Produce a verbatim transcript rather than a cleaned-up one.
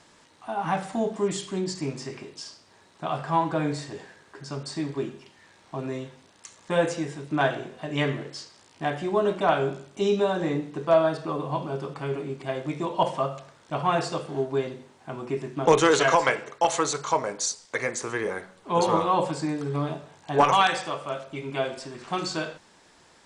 I have four Bruce Springsteen tickets that I can't go to because I'm too weak on the thirtieth of May at the Emirates. Now if you want to go, email in the boaz blog at hotmail dot co dot U K with your offer. The highest offer will win and we'll give the money. Or do it as a comment. Offer as a comment against the video. Or, well. or offers against the comment. And one the highest offer, you can go to the concert.